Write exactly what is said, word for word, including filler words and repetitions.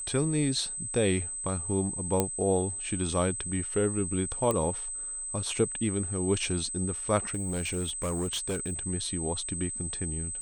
Till they, by whom above all she desired to be favourably thought of, outstripped even her wishes in the flattering measures by which their intimacy was to be continued.